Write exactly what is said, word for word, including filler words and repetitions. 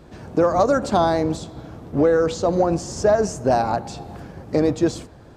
There are other times where someone says that and it just